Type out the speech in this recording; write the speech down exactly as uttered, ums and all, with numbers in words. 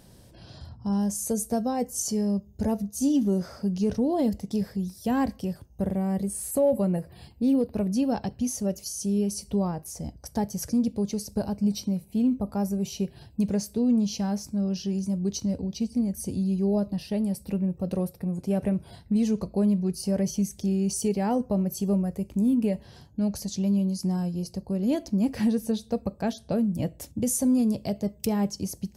создавать правдивых героев, таких ярких, прорисованных, и вот правдиво описывать все ситуации. Кстати, из книги получился бы отличный фильм, показывающий непростую несчастную жизнь обычной учительницы и ее отношения с трудными подростками. Вот я прям вижу какой-нибудь российский сериал по мотивам этой книги, но, к сожалению, не знаю, есть такой или нет. Мне кажется, что пока что нет. Без сомнения, это пять из пяти